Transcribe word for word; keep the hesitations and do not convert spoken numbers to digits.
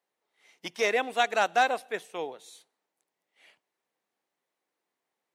e queremos agradar as pessoas.